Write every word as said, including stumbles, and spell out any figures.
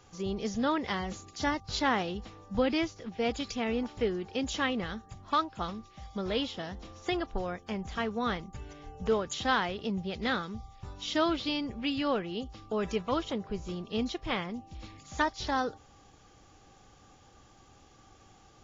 cuisine is known as Chat Chai, Buddhist vegetarian food in China, Hong Kong, Malaysia, Singapore, and Taiwan. Do Chai in Vietnam, Shojin Ryori, or devotion cuisine in Japan, Sachal